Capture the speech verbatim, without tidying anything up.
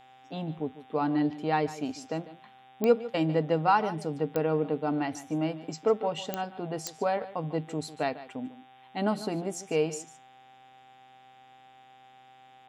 input to an L T I system, we obtain that the variance of the parallelogram estimate is proportional to the square of the true spectrum, and also in this case